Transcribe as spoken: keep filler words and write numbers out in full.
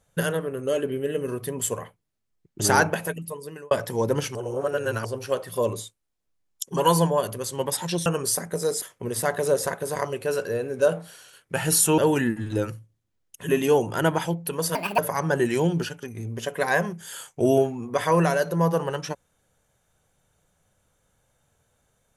لا، انا من النوع اللي بيمل من الروتين بسرعه. ساعات مم. بحتاج لتنظيم الوقت، هو ده مش معناه ان انا ما انظمش وقتي خالص. بنظم وقت، بس ما بصحاش اصلا من الساعه كذا ومن الساعه كذا للساعه كذا هعمل كذا، لان ده بحسه اول لليوم. انا بحط مثلا اهداف عامه لليوم بشكل بشكل عام، وبحاول على قد ما اقدر ما انامش